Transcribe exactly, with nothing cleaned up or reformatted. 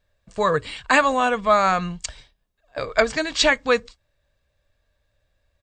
forward. I have a lot of, um, I was going to check with